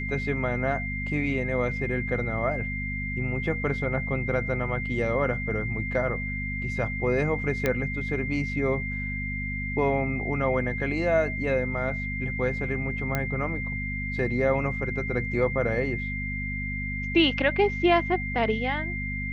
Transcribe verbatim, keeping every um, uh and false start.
esta semana que viene va a ser el carnaval y muchas personas contratan a maquilladoras, pero es muy caro. Quizás puedes ofrecerles tu servicio con una buena calidad y además les puede salir mucho más económico. Sería una oferta atractiva para ellos. Sí, creo que sí aceptarían